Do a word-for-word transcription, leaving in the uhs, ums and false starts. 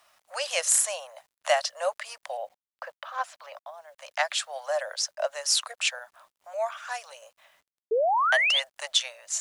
We have seen that no people could possibly honor the actual letters of this scripture more highly than did the Jews.